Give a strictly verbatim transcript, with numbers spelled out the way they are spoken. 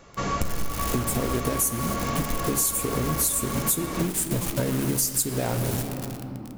Infolgedessen gibt es für uns für die Zukunft noch einiges zu lernen.